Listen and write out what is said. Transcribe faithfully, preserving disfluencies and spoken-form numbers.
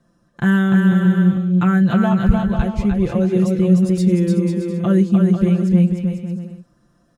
Um, and a lot of people attribute all those things to other human beings